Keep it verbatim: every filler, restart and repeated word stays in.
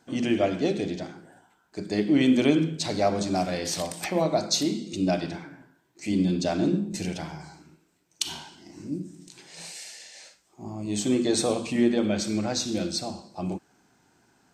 이를 갈게 되리라. 그때 의인들은 자기 아버지 나라에서 해와 같이 빛나리라. 귀 있는 자는 들으라. 아멘. 어, 예수님께서 비유에 대한 말씀을 하시면서 반복